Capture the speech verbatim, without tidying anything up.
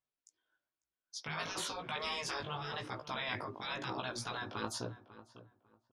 Zpravidla jsou do něj zahrnovány faktory jako kvalita odevzdané práce.